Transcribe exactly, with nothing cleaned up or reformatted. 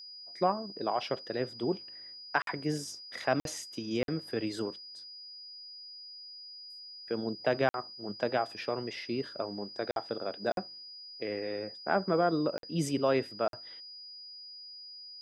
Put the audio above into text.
اطلع العشر تلاف دول احجز خمس ايام في ريزورت، في منتجع منتجع في شرم الشيخ او منتجع في الغردقة. عارف ما بقى ايزي لايف بقى،